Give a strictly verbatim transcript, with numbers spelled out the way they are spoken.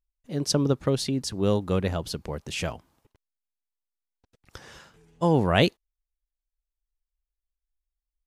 and some of the proceeds will go to help support the show. All right.